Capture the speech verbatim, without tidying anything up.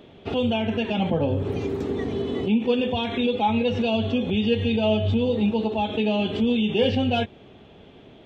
దాటితే కనపడవు. ఇంకొన్ని పార్టీలు కాంగ్రెస్ కావచ్చు, బీజేపీ కావచ్చు, ఇంకొక పార్టీ కావచ్చు, ఈ దేశం దాటి